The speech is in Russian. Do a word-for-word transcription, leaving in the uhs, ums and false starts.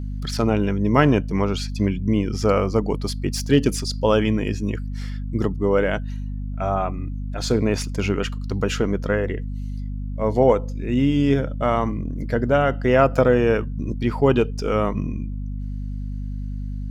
персональное внимание, ты можешь с этими людьми за, за год успеть встретиться с половиной из них, грубо говоря, а, особенно если ты живешь в какой-то большой метроэрии. Вот, и а, когда креаторы приходят... А,